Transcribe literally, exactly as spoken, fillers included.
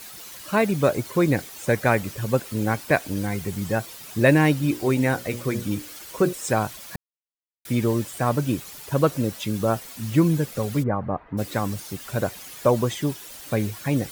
ꯍꯥꯏꯔꯤꯕ ꯑꯩꯈꯣꯏꯅ ꯁꯔꯀꯥꯔꯒꯤ ꯊꯕꯛ ꯉꯥꯛꯇ ꯉꯥꯏꯗꯕꯤꯗ ꯂꯅꯥꯏꯒꯤ ꯑꯣꯏꯅ ꯑꯩꯈꯣꯏꯒꯤ ꯈꯨꯠ ꯁꯥ ꯐꯤꯔꯣꯜ ꯁꯥꯕꯒꯤ ꯊꯕꯛꯅꯆꯤꯡꯕ ꯌꯨꯝꯗ ꯇꯧꯕ ꯌꯥꯕ ꯃꯆꯥ ꯃꯁꯨ ꯈꯔ ꯇꯧꯕꯁꯨ ꯐꯩ ꯍꯥꯏꯅ